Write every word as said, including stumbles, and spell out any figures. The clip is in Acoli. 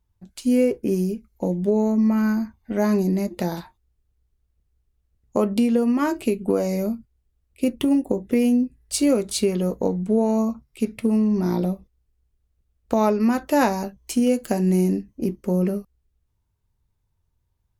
tye i obwo ma rangine tar odilo ma kigweyo ki tung kupiny ci ocelo obwo ki tung malo pol matar tye ka nen i polo.